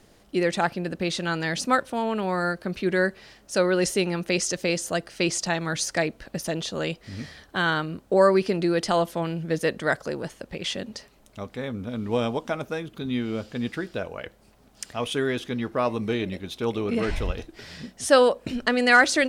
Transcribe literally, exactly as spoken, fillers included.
either talking to the patient on their smartphone or computer. So really seeing them face-to-face, like FaceTime or Skype, essentially. Mm-hmm. Um, or we can do a telephone visit directly with the patient. Okay, and, and uh, what kind of things can you uh, can you treat that way? How serious can your problem be, and you can still do it yeah. virtually? So, I mean, there are certain